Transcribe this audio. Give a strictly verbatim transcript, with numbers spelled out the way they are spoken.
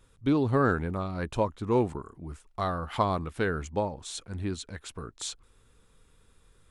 Bill Hearn and I talked it over with our Hahn Affairs boss and his experts.